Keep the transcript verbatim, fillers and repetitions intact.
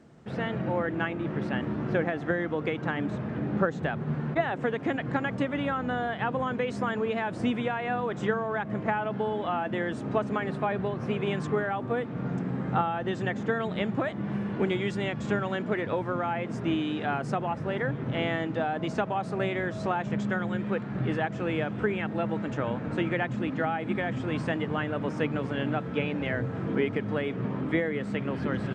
percent or ninety percent, so it has variable gate times per step. Yeah, for the con connectivity on the Avalon baseline, we have C V I O, it's Eurorack compatible. Uh, there's plus minus five volt C V and square output. Uh, there's an external input. When you're using the external input, it overrides the uh, sub-oscillator, and uh, the sub-oscillator slash external input is actually a preamp level control. So you could actually drive, you could actually send it line level signals and enough gain there where you could play various signal sources.